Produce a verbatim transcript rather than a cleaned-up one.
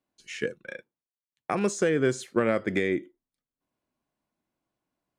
shit, man. I'm gonna say this right out the gate.